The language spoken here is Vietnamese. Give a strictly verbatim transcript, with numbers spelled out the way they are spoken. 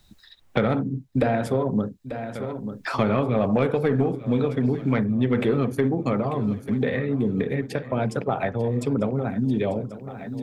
Hồi đó đa số mà đa số mà hồi đó là mới có Facebook, mới có Facebook mình, nhưng mà kiểu là Facebook hồi đó mình cũng để dùng để chat qua chat lại thôi chứ mình đâu có làm gì đâu.